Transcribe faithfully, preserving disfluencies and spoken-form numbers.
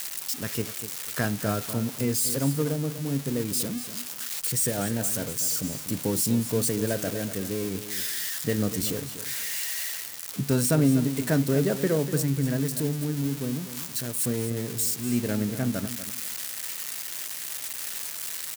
la que cantaba como es, era un programa como de televisión que se daba en las tardes, como tipo cinco o seis de la tarde antes de, del noticiero. Entonces también cantó ella, pero pues en general estuvo muy muy bueno, o sea, fue literalmente cantando.